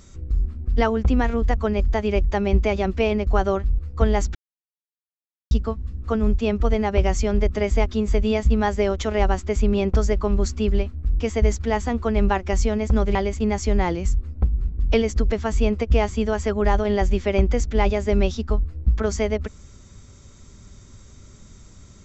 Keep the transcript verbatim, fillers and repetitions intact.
La última ruta conecta directamente a Yampé en Ecuador, con las México, con un tiempo de navegación de trece a quince días y más de ocho reabastecimientos de combustible, que se desplazan con embarcaciones nodrizales y nacionales. El estupefaciente que ha sido asegurado en las diferentes playas de México, procede